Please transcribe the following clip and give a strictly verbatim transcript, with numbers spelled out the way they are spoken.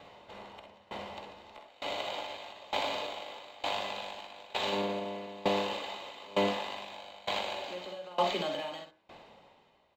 Světové války nad ránem.